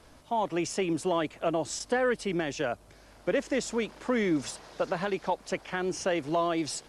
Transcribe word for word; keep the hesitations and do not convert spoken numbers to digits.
Hardly seems like an austerity measure. But if this week proves that the helicopter can save lives,